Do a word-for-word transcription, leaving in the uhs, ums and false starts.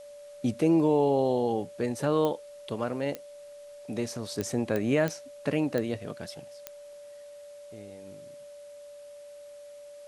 Y tengo pensado tomarme de esos sesenta días, treinta días de vacaciones. Eh,